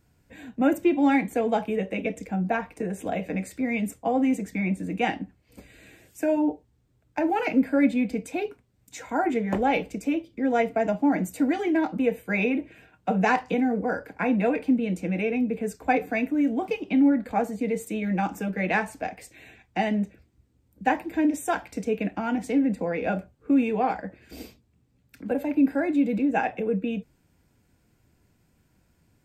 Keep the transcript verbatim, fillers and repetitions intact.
Most people aren't so lucky that they get to come back to this life and experience all these experiences again. So I want to encourage you to take charge of your life, to take your life by the horns, to really not be afraid of that inner work. I know it can be intimidating because, quite frankly, looking inward causes you to see your not so great aspects. And that can kind of suck, to take an honest inventory of who you are. But if I can encourage you to do that, it would be